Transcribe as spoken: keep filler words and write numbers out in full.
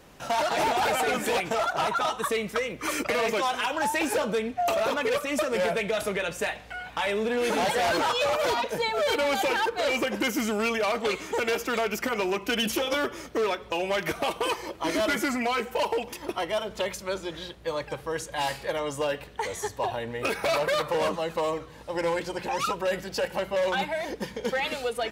I thought the same thing. I thought the same thing. And I, I thought, like, I'm going to say something, but I'm not going to say something because yeah. then Gus will get upset. I literally didn't say it. And it was like, it was like, this is really awkward. And Esther and I just kind of looked at each other. We were like, oh my God, I got this a, is my fault. I got a text message in like the first act, and I was like, Gus is behind me. I'm not going to pull out my phone. I'm going to wait till the commercial break to check my phone. I heard Brandon was like,